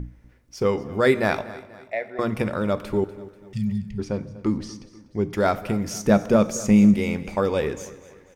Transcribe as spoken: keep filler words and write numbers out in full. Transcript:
So right now, everyone can earn up to a one hundred percent boost with DraftKings stepped up same game parlays.